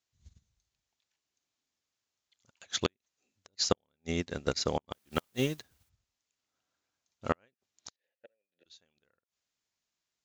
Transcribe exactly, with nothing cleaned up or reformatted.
Actually, that's the one I need, and that's the one I do not need. All right.